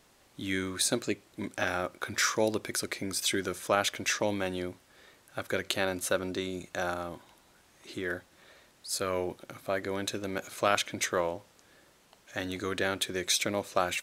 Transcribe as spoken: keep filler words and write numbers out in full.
you simply uh, control the Pixel Kings through the Flash Control menu. I've got a Canon seven D uh, here, so if I go into the Flash Control and you go down to the external flash